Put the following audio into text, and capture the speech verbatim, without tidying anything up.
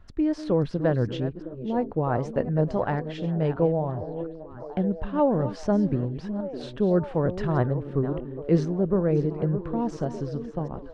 be a source of energy, likewise that mental action may go on. And the power of sunbeams, stored for a time in food, is liberated in the processes of thought.